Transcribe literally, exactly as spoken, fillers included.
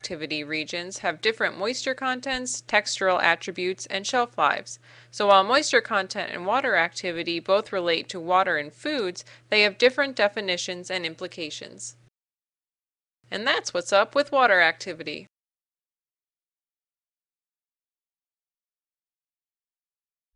activity regions have different moisture contents, textural attributes, and shelf lives. So while moisture content and water activity both relate to water and foods, they have different definitions and implications. And that's what's up with water activity.